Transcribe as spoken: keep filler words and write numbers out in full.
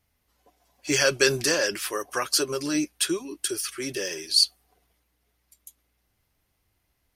He had been dead for approximately two to three days.